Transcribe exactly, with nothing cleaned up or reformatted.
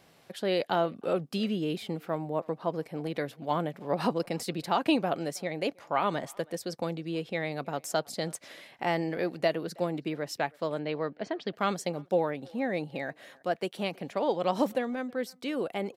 Actually, a, a deviation from what Republican leaders wanted Republicans to be talking about in this hearing. They promised that this was going to be a hearing about substance and it, that it was going to be respectful, and they were essentially promising a boring hearing here, but they can't control what all of their members do. And